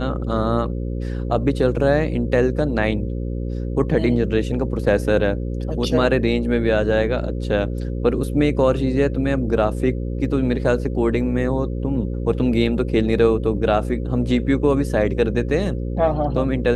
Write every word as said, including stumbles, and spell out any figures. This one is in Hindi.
आ, अभी चल रहा है इंटेल का नाइन। वो थर्टीन हम्म। जनरेशन का प्रोसेसर है। वो अच्छा। तुम्हारे रेंज में भी आ जाएगा। अच्छा। पर उसमें एक और चीज़ है, तुम्हें अब ग्राफिक की तो मेरे ख्याल से कोडिंग में हो तुम, और तुम गेम तो खेल नहीं रहे हो, तो ग्राफिक हम जीपीयू को अभी साइड कर देते हैं। हाँ हाँ तो हाँ। हम इंटेल